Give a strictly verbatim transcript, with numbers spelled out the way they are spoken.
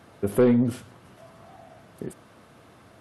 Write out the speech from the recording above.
the things